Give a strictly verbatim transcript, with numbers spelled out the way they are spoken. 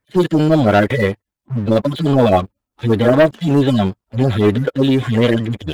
श्रीचंद्र मराठे, बापाचा नवाब, हैदराबादचे निजाम आणि हैदर अली ह्याने राज्य केले.